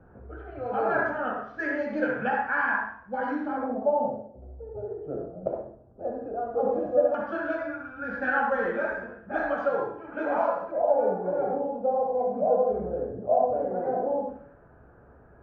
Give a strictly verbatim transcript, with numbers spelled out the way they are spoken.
What you mean you I'm not trying to sit here and get a black eye while you talking on the phone. Man, sit down. I'm just saying, I'm just listen, I'm ready. Listen, look at my shoulders. Look at my shoulders. You always ready. I got bruises all across me. You always ready. You always ready. I got bruises.